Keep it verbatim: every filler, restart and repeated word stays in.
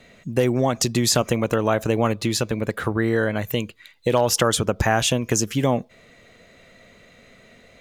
they want to do something with their life, or they want to do something with a career. And I think it all starts with a passion, because if you don't,